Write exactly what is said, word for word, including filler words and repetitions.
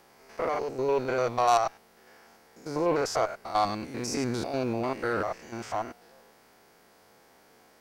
but I was a little bit of, uh, it was a little bit of, um, you can see there's only one air duct in front.